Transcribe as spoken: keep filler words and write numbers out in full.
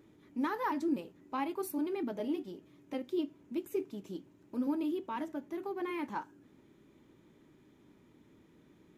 नागार्जुन ने पारे को सोने में बदलने की तरकीब विकसित की थी। उन्होंने ही पारस पत्थर को बनाया था।